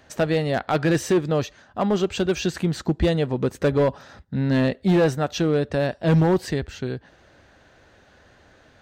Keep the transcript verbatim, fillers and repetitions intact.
nastawienie, agresywność, a może przede wszystkim skupienie wobec tego, ile znaczyły te emocje przy